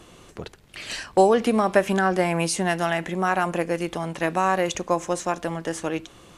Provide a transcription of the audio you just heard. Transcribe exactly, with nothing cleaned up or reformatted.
O ultimă pe final de emisiune, domnule primar, am pregătit o întrebare. Știu că au fost foarte multe solicitări